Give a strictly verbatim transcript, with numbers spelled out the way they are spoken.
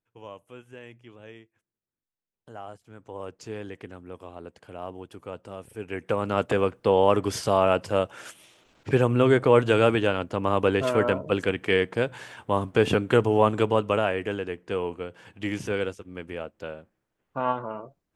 वापस जाएं कि भाई लास्ट में पहुंचे, लेकिन हम लोग का हालत ख़राब हो चुका था। फिर रिटर्न आते वक्त तो और गुस्सा आ रहा था। फिर हम लोग एक और जगह भी जाना था, महाबलेश्वर हाँ। टेम्पल करके एक है। वहाँ पे शंकर भगवान का बहुत बड़ा आइडल है, देखते होगे रील्स वगैरह सब में भी आता है। हाँ हाँ।